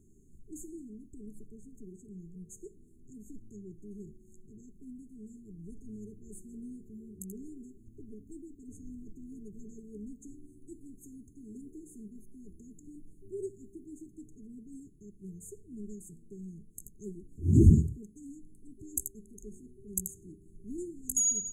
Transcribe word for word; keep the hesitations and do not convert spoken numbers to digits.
इसलिए हमें tonification solution magnets की आवश्यकता होती है। अब आप कहेंगे कि मैम अभी हमारे पास ये नहीं है, कहाँ मिलेंगे, तो बिल्कुल भी परेशान होती है। लिखा डालिए नीचे एक वेबसाइट की लिंक है संभव डॉट कॉम, पूरी ऑक्यूपेशन किट अवेलेबल है, आप यहाँ से मंगा सकते हैं। आइए बात करते हैं ऑक्यूपेशन की। ये हमारा